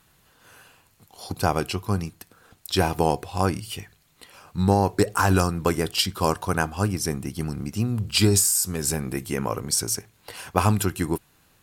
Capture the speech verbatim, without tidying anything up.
خوب توجه کنید، جوابهایی که ما به الان باید چی کار کنم های زندگیمون میدیم جسم زندگی ما رو میسازه. و همونطور که گفت